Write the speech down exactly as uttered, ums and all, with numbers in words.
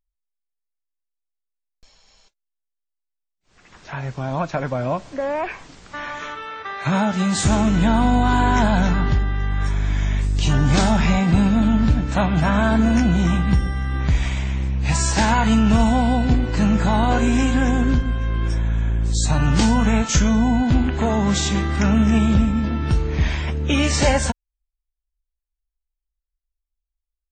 잘해봐요, 잘해봐요. 네. 어린 소녀와 긴 여행을 떠나느니 햇살이 녹은 거리를 선물해주고 싶으니 이 세상